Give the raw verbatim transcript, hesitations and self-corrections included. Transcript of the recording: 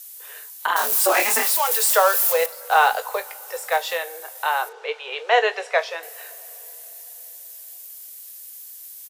Um, so I guess I just wanted to start with uh, a quick discussion, um, maybe a meta discussion